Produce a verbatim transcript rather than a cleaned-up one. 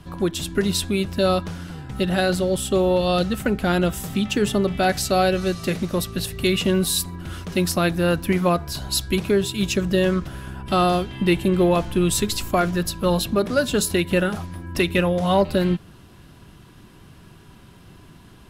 which is pretty sweet. Uh, it has also uh, different kind of features on the back side of it, technical specifications, things like the three watt speakers, each of them. Uh, they can go up to sixty-five decibels, but let's just take it, uh, take it all out and